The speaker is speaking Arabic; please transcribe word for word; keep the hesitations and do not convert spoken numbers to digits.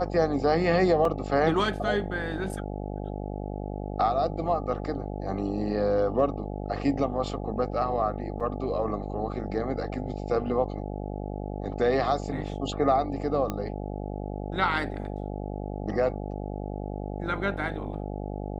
يعني زي هي هي برضه فاهم. الواي فاي ب- لسه على قد ما اقدر كده يعني آه، برضه اكيد لما بشرب كوبايه قهوه عليك برضه او لما اكون واكل جامد اكيد بتتعب لي بطني. انت ايه حاسس ان في ماشي. مشكله عندي كده ولا ايه؟ لا عادي عادي. بجد؟ لا بجد عادي والله.